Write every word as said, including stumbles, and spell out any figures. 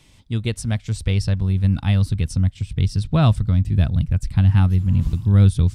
You'll get some extra space, I believe, and I also get some extra space as well for going through that link. That's kind of how they've been able to grow so